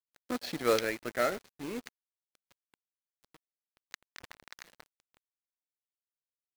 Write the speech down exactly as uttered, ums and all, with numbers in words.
Dat ziet er wel redelijk uit. Hm?